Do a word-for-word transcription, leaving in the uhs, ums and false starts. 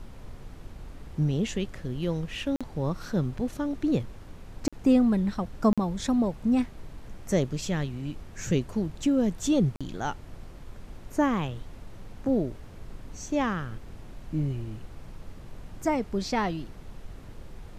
没水可用，生活很不方便。Trước tiên mình học câu mẫu số một nha. 再不下雨，水库就要见底了。再不下雨，再不下雨，